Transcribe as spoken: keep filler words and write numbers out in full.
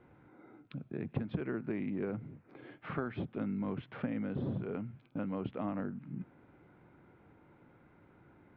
considered the uh, first and most famous uh, and most honored